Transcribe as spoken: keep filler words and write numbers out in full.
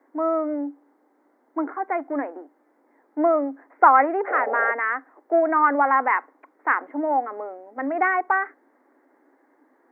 มึงมึงเข้าใจกูหน่อยดิมึงสองอาทิตย์ที่ผ่านมานะกูนอนวันละแบบสามชั่วโมงอะมึงมันไม่ได้ปะ